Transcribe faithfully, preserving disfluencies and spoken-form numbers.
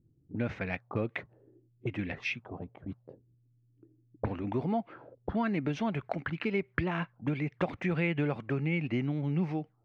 neuf à la coque et de la chicorée cuite. Pour le gourmand, point n'est besoin de compliquer les plats, de les torturer, de leur donner des noms nouveaux.